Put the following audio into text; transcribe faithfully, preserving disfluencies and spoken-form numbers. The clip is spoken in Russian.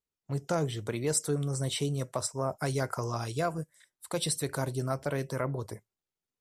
Мы также приветствуем назначение посла Аякала Аявы в качестве координатора этой работы.